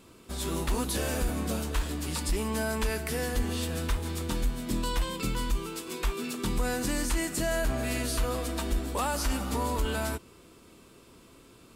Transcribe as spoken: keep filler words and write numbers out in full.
Sukuthemba isidinga ngekhesha wenza isithembiso wasiphula